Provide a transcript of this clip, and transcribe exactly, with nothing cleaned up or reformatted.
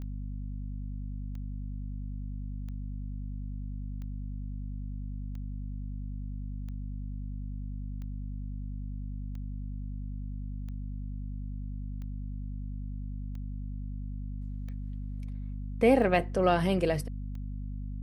Tervetuloa henkilöstö